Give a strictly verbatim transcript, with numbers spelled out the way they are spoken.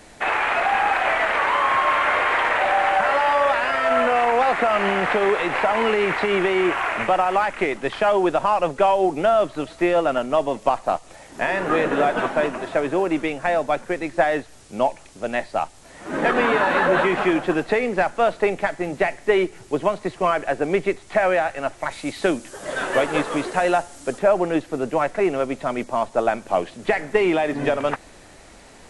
Welcome to It's Only T V, But I Like It, the show with a heart of gold, nerves of steel and a knob of butter. And we're delighted to say that the show is already being hailed by critics as not Vanessa. Let me uh, introduce you to the teams. Our first team captain, Jack D, was once described as a midget terrier in a flashy suit. Great news for his tailor, but terrible news for the dry cleaner every time he passed a lamppost. Jack D, ladies and gentlemen.